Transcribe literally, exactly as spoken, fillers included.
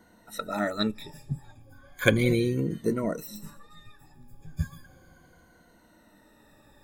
of Ireland, Connainning the North.